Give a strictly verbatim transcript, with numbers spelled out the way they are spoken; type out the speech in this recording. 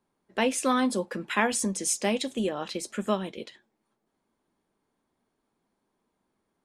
Baselines or comparison to state of the art is provided.